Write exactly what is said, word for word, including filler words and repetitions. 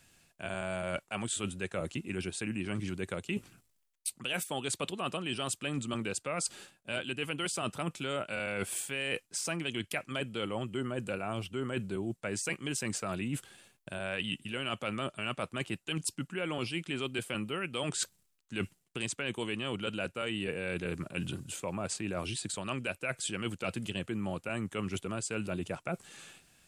Euh, à moins que ce soit du deck hockey. Et là, je salue les gens qui jouent au deck hockey. Bref, on risque pas trop d'entendre les gens se plaindre du manque d'espace. Euh, le Defender cent trente là, euh, fait cinq virgule quatre mètres de long, deux mètres de large, deux mètres de haut, pèse cinq mille cinq cents livres. Euh, il, il a un empattement, un empattement qui est un petit peu plus allongé que les autres Defender. Donc, le principal inconvénient, au-delà de la taille euh, de, du, du format assez élargi, c'est que son angle d'attaque, si jamais vous tentez de grimper une montagne, comme justement celle dans les Carpates,